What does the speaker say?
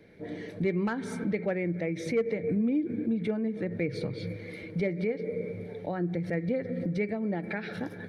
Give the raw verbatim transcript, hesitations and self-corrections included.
de más de cuarenta y siete mil millones de pesos. Y ayer o antes de ayer llega una caja